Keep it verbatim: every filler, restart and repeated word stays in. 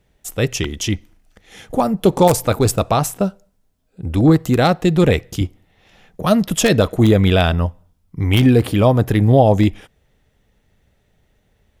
Pasta e ceci. Quanto costa questa pasta? Due tirate d'orecchi. Quanto c'è da qui a Milano? Mille chilometri nuovi.